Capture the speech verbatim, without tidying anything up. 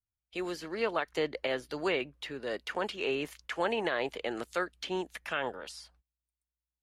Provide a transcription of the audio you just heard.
He was re-elected as the Whig to the twenty-eighth, twenty-ninth, and the thirteenth Congress.